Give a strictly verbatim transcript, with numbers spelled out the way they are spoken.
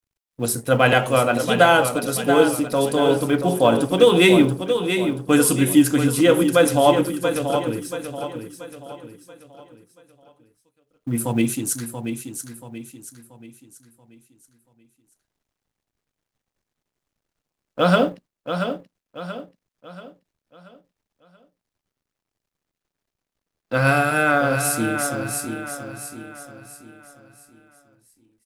você trabalhar com análise de dados, com outras coisas, então eu tô, eu tô meio por fora. Então quando eu leio, quando eu leio coisas sobre física hoje em dia, é muito mais hobby, muito mais hobby. Me formei em física, me formei em física, me formei em física, me formei em física, me formei em física, me formei em física. Aham, aham, aham, aham, aham, aham. Ah, sim, sim, sim, sim, sim, sim, sim, sim, sim.